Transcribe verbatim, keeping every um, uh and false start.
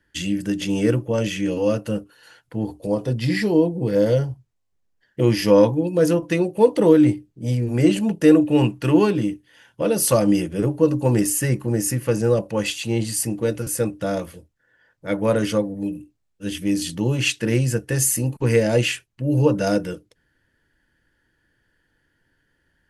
dívida, dinheiro com a agiota por conta de jogo, é. Eu jogo, mas eu tenho controle. E mesmo tendo controle, olha só, amiga, eu quando comecei, comecei fazendo apostinhas de cinquenta centavos. Agora eu jogo às vezes dois, três, até cinco reais por rodada.